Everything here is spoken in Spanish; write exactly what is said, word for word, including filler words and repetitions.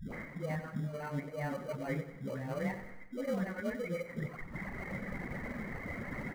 ya no va a meter otro país por ahora, pero bueno, me parece que